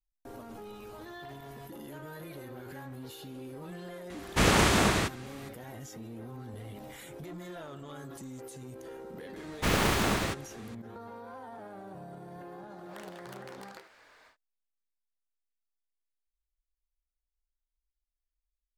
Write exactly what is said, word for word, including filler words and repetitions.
Give me loud one T T, baby,